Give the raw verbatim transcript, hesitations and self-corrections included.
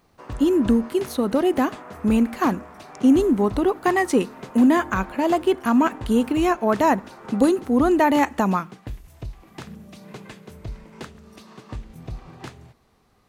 ᱤᱧ ᱫᱩᱠᱤᱧ ᱥᱚᱫᱚᱨ ᱮᱫᱟ, ᱢᱮᱱᱠᱷᱟᱱ ᱤᱧᱤᱧ ᱵᱚᱛᱚᱨᱚᱜ ᱠᱟᱱᱟ ᱡᱮ ᱚᱱᱟ ᱟᱠᱷᱲᱟ ᱞᱟᱹᱜᱤᱫ ᱟᱢᱟᱜ ᱠᱮᱠ ᱨᱮᱭᱟᱜ ᱚᱨᱰᱟᱨ ᱵᱟᱹᱧ ᱯᱩᱨᱩᱱ ᱫᱟᱲᱮᱭᱟᱜ ᱛᱟᱢᱟ ᱾